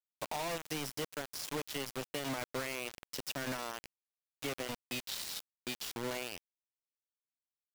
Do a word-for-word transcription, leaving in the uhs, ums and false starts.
all of these different switches within my brain to turn on given each each lane.